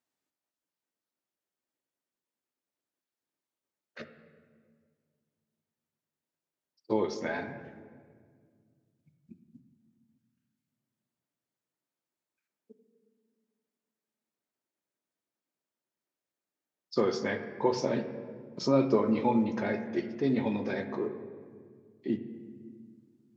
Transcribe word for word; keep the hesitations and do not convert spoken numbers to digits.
そうですね。そうですね。交際、その後日本に帰ってきて、日本の大学い